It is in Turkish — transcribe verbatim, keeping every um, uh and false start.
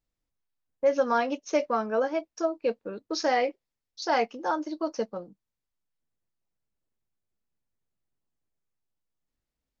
Ne zaman gitsek mangala hep tavuk yapıyoruz. Bu sefer, bu seferki de antrikot yapalım.